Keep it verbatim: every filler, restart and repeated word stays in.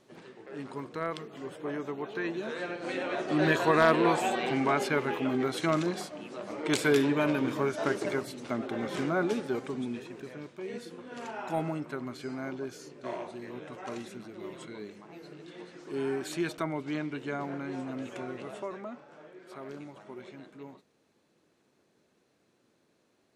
Encontrar los cuellos de botella y mejorarlos con base a recomendaciones que se derivan de mejores prácticas tanto nacionales de otros municipios en el país como internacionales de, de otros países de la O C D E. Eh, sí estamos viendo ya una dinámica de reforma, sabemos por ejemplo